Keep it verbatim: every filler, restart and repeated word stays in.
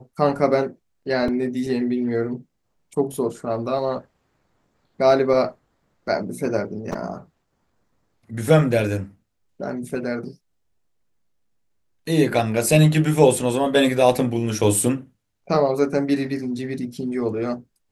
Kanka ben yani ne diyeceğimi bilmiyorum. Çok zor şu anda ama galiba ben büfe derdim ya. Büfe mi derdin? Ben büfe derdim. İyi kanka. Seninki büfe olsun o zaman. Benimki de altın bulmuş olsun. Tamam zaten biri birinci, biri ikinci oluyor.